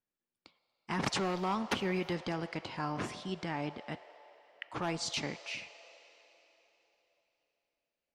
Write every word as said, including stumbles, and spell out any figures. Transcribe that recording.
After a long period of delicate health, he died at Christchurch.